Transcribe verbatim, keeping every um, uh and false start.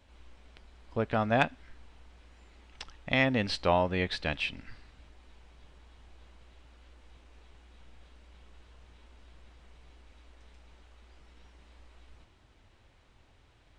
Click on that and install the extension.